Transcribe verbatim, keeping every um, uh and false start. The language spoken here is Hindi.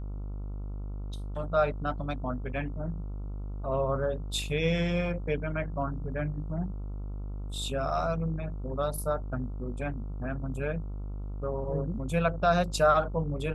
होता, इतना तो मैं कॉन्फिडेंट हूँ। और छः पे भी मैं कॉन्फिडेंट हूँ। चार में थोड़ा सा कंफ्यूजन है मुझे। तो हम्म। मुझे लगता है चार को मुझे